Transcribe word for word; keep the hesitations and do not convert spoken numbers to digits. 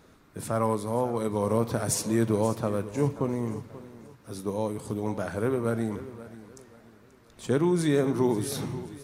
به فرازها و عبارات اصلی دعا توجه کنیم، از دعای خودمون بهره ببریم. چه روزی امروز؟